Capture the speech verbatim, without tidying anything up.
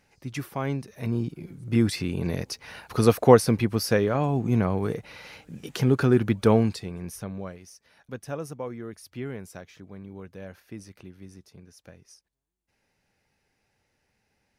Did you find any beauty in it? Because, of course, some people say, oh, you know, it, it can look a little bit daunting in some ways. But tell us about your experience, actually, when you were there physically visiting the space.